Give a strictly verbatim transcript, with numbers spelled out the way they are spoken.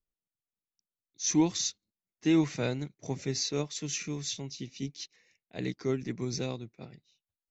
Source: Théophane, professeur socio-scientifique à l'École des beaux-arts de Paris.